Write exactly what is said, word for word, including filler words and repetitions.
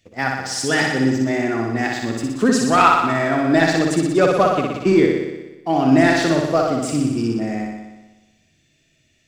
After slapping this man on national T V. Chris Rock, man, on national T V. Your fucking peer on national fucking T V, man.